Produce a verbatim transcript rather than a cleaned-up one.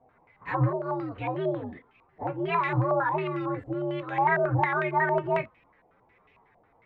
عفو كريم قد يعفو عن المسلم ويرفع درجته